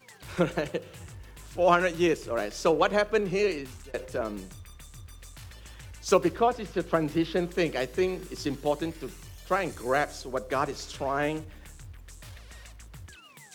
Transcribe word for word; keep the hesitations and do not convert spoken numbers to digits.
Right? four hundred years, all right. So what happened here is that, um, so because it's a transition thing, I think it's important to try and grasp what God is trying